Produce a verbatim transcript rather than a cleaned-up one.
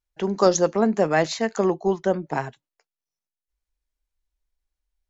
un cos de planta baixa que l'oculta en part.